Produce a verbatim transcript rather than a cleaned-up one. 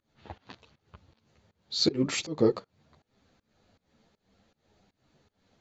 салют что как